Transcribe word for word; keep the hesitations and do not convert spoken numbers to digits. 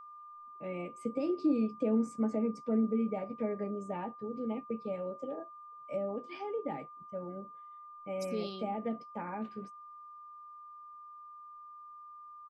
É, você tem que ter um, uma certa disponibilidade para organizar tudo, né? Porque é outra, é outra realidade. Então, é, até Sim. adaptar tudo.